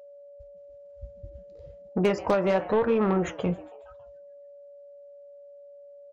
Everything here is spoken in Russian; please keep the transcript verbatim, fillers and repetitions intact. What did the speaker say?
без клавиатуры и мышки